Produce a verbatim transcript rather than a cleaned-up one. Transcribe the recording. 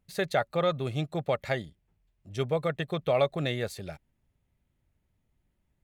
ସେ ଚାକର ଦୁହିଁଙ୍କୁ ପଠାଇ, ଯୁବକଟିକୁ ତଳକୁ ନେଇଆସିଲା ।